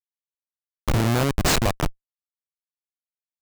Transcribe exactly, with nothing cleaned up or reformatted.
Primer slide.